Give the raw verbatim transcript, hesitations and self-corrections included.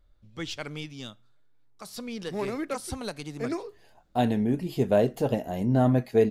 ਬੇਸ਼ਰਮੀ ਦੀਆਂ ਕਸਮੀ ਲੱਗੇ ਕਸਮ ਲੱਗੇ ਜਿਹਦੀ Eine mögliche weitere Einnahmequelle